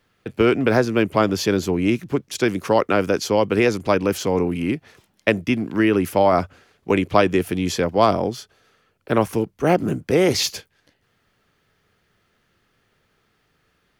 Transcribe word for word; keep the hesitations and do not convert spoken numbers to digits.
at Burton, but hasn't been playing the centres all year. You could put Stephen Crichton over that side, but he hasn't played left side all year and didn't really fire when he played there for New South Wales. And I thought, Bradman best.